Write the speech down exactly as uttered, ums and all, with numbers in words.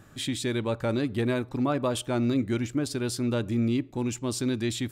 İçişleri Bakanı, Genelkurmay Başkanı'nın görüşme sırasında dinleyip konuşmasını deşifre